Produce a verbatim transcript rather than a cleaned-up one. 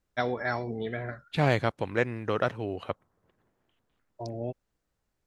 แอล แอล อย่างนี้ไหมฮะใช่ครับผมเล่น Dota ทูครับอ๋อ